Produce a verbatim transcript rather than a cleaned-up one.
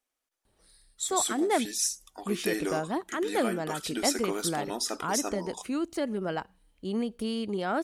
So அந்த விஷயத்துக்காக அந்த விமலா கிட்ட கிரேட்ஃபுல்லா இருக்கு. அடுத்தது ஃபியூச்சர் விமலா. இன்னைக்கு நீ